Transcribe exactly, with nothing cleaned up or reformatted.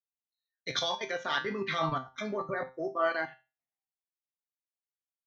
ไอ้ของเอกสารที่มึงทำอ่ะข้างบนเขาแอปพูฟมาแล้วนะ